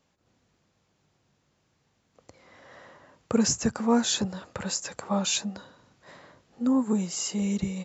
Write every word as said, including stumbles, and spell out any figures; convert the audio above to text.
простоквашино простоквашино новые серии